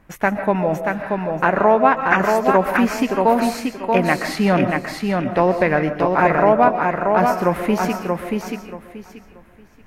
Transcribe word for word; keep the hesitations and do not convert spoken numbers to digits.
Están como, están como arroba, astrofísicos en acción, en acción, todo pegadito, todo arroba, arroba, astrofísico,